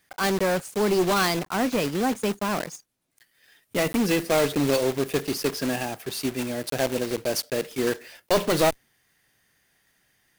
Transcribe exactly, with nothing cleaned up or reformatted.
under forty-one. R J, you like Zay Flowers? Yeah, I think Zay Flowers is going to go over fifty-six and a half receiving yards, so I have that as a best bet here. Baltimore's